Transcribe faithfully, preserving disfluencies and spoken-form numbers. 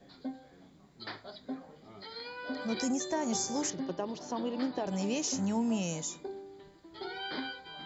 Но ты не станешь слушать, потому что самые элементарные вещи не умеешь.